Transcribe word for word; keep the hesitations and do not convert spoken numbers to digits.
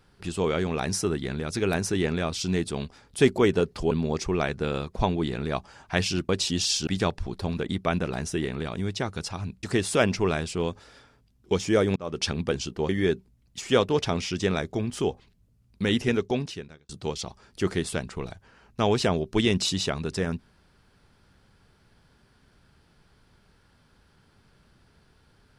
比如说我要用蓝色的颜料，这个蓝色颜料是那种最贵的脱磨出来的矿物颜料，还是其实比较普通的一般的蓝色颜料，因为价格差很，就可以算出来说我需要用到的成本是多，月需要多长时间来工作，每一天的工钱大概是多少，就可以算出来。那我想我不厌其详的这样